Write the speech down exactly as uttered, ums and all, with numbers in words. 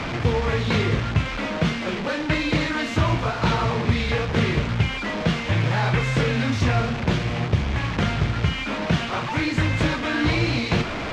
for a year. And when the year is over, I'll reappear and have a solution. A reason to